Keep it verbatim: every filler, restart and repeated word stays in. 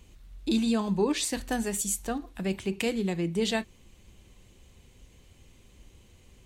Il y embauche certains assistants avec lesquels il avait déjà